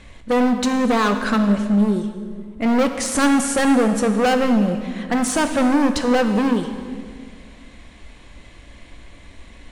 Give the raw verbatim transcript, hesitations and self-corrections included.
Then do thou come with me, and make some semblance of loving me, and suffer me to love thee.